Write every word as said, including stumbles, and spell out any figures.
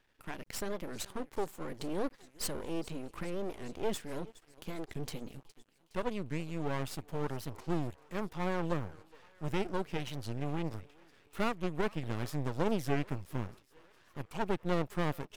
Democratic senators hopeful for a deal so aid to Ukraine and Israel can continue. W B U R supporters include Empire Loan, with eight locations in New England, proudly recognizing the Lenny Zakin Fund, a public nonprofit